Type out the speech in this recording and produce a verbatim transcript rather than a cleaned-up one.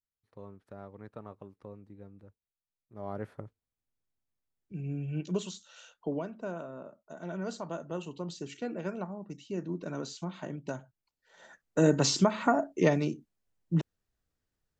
غلطان بتاع اغنية انا غلطان دي جامدة، لو عارفها. مم. بص بص، هو انت، انا انا بسمع بقى بقى سلطان، بس المشكله الاغاني العربي دي يا دود انا بسمعها امتى؟ أه بسمعها يعني